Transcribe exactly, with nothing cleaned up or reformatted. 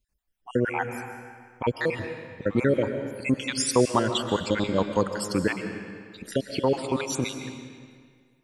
Alright. Okay, Ramiro, thank you so much for joining our podcast today. Thank you all for listening.